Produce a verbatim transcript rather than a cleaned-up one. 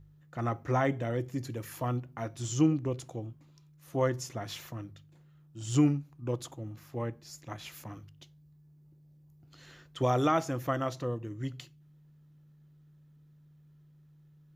can apply directly to the fund at zoom.com forward slash fund. Zoom.com forward slash fund. To our last and final story of the week.